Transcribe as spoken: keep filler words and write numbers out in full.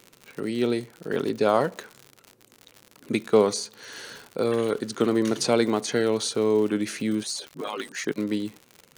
really, really dark, because uh, it's gonna be metallic material, so the diffuse value shouldn't be